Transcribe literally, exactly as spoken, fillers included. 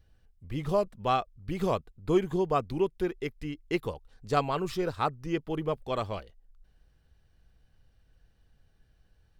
বিঘত বা বিঘত দৈর্ঘ্য বা দূরত্বের একটি একক, যা মানুষের হাত দিয়ে পরিমাপ করা হয়